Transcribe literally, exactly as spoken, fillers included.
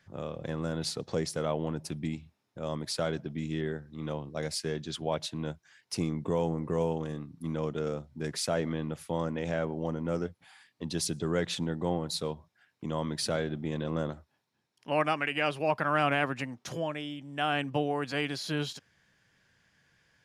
Uh, Atlanta's a place that I wanted to be. Uh, I'm excited to be here. You know, like I said, just watching the team grow and grow, and, you know, the the excitement, the fun they have with one another, and just the direction they're going. So, you know, I'm excited to be in Atlanta. Lord, not many guys walking around averaging twenty-nine boards, eight assists.